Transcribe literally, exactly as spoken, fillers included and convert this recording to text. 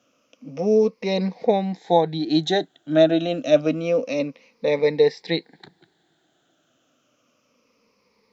Bo Tien Home for the Aged Merryn Avenue and Lavender Street